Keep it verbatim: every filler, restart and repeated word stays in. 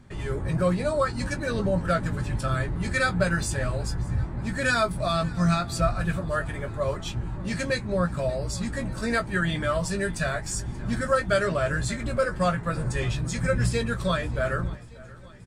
you and go, you know what, you could be a little more productive with your time. You could have better sales. You could have um, perhaps a, a different marketing approach. You can make more calls. You can clean up your emails and your texts. You could write better letters. You could do better product presentations. You could understand your client better.